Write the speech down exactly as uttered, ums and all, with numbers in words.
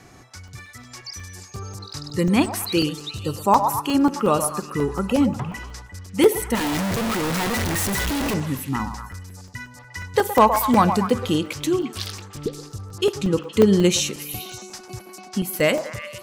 The next day, the fox came across the crow again. This time, the crow had a piece of cake in his mouth. The fox wanted the cake too. It looked delicious. He said,